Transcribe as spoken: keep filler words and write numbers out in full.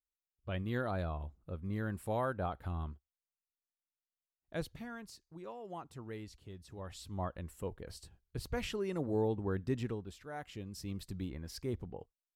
by Nir Eyal of near and far dot com. As parents, we all want to raise kids who are smart and focused, especially in a world where digital distraction seems to be inescapable.